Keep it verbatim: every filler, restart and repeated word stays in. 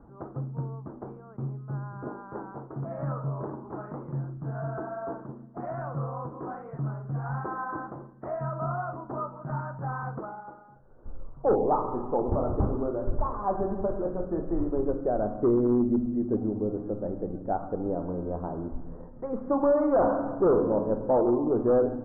Olá pessoal do Palacete Umbanda, Casa de Flecha Terceira e Mãe da Ceará, cheio de espírita de Umbanda, Santa Rita de Cássia, minha mãe, minha raiz. Benção manhã, meu nome é Paulo Rogério.